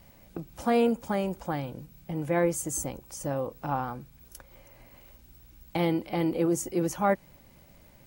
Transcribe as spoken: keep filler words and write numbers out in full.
Plain, plain, plain, and very succinct. So, um, and and it was it was hard.